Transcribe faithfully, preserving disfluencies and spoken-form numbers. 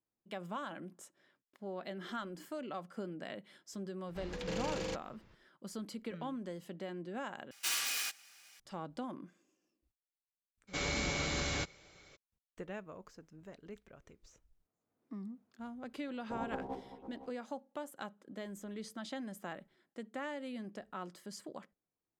varmt på en handfull av kunder som du mår väldigt bra av och som tycker mm. om dig för den du är. Ta dem. Det där var också ett väldigt bra tips. Mm. Ja, vad kul att höra. Men, och jag hoppas att den som lyssnar känner så här, det där är ju inte allt för svårt.